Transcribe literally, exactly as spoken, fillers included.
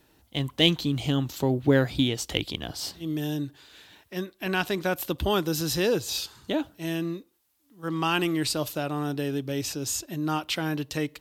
and thanking him for where he is taking us. Amen. And and I think that's the point. This is his. Yeah. And reminding yourself that on a daily basis and not trying to take